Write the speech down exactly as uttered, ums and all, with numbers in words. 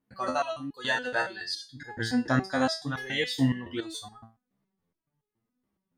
recordava d'un collar de perles, representant cadascuna d'elles un nucleosoma.